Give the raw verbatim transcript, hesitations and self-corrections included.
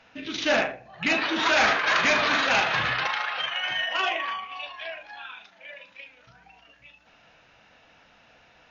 Get to set. Get to set. Get to set. Oh, yeah.